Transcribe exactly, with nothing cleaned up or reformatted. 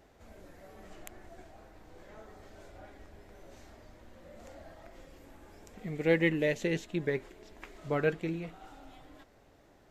Embroidered less है इसकी back border के लिए।